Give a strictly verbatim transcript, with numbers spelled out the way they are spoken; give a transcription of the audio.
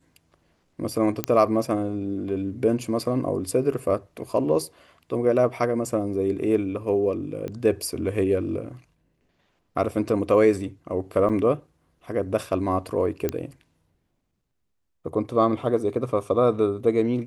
مثلا وانت بتلعب مثلا ال- البنش مثلا او الصدر فتخلص، تقوم جاي لاعب حاجة مثلا زي الايه اللي هو ال- الدبس اللي هي ال- عارف انت المتوازي او الكلام ده، حاجة تدخل مع تراي كده يعني. فكنت بعمل حاجة زي كده ف- فده ده, ده جميل